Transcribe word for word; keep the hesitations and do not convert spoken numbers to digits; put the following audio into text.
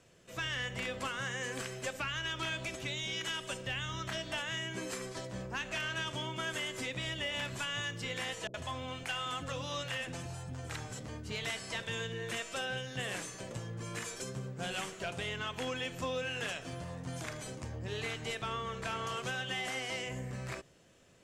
Find your wine, you find a working cane up and down the line. I got a woman and she really fine. She let the bone down rolling. She let the mullet full. Långt ben av full full. Let the bone down rolling.